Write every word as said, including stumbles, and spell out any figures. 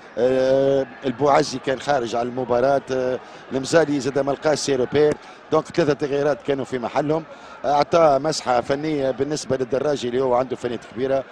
البوعزي كان خارج على المباراة، المزالي زاد ما لقاش سيروبير، دونك ثلاثة تغييرات كانوا في محلهم. اعطى مسحة فنية بالنسبة للدراجي اللي هو عنده فنية كبيرة.